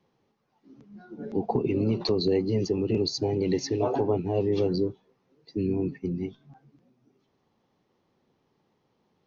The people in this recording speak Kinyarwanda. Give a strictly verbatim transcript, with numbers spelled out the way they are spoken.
uko imyitozo yagenze muri rusange ndetse no kuba nta bibazo by'imyumvine